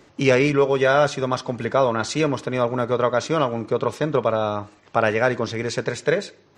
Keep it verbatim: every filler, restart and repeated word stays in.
Y ahí luego ya ha sido más complicado. Aún así hemos tenido alguna que otra ocasión, algún que otro centro para, para llegar y conseguir ese tres tres.